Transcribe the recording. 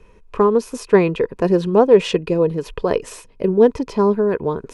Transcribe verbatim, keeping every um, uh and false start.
promised the stranger that his mother should go in his place, and went to tell her at once.